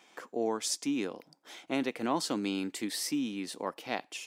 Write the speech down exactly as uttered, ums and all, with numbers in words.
or steal, and it can also mean to seize or catch.